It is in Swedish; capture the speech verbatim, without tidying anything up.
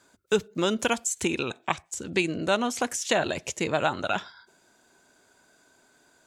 uppmuntrats till att binda någon slags kärlek till varandra.